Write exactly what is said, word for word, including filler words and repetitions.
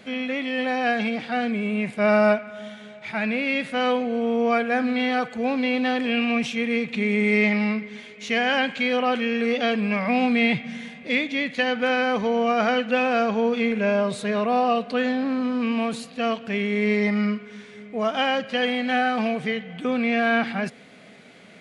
لله حنيفا حنيفا ولم يك من المشركين شاكرا لأنعمه اجتباه وهداه إلى صراط مستقيم وآتيناه في الدنيا حسنة